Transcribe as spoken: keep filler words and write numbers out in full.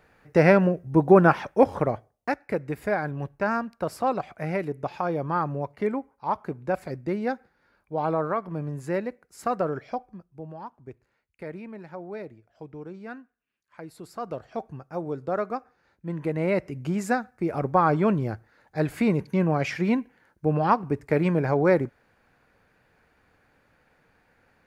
اتهامه بجنح أخرى. أكد دفاع المتهم تصالح أهالي الضحايا مع موكله عقب دفع الدية، وعلى الرغم من ذلك صدر الحكم بمعاقبة كريم الهواري حضوريا، حيث صدر حكم أول درجة من جنايات الجيزة في أربعة يونيو ألفين واثنين وعشرين بمعاقبة كريم الهواري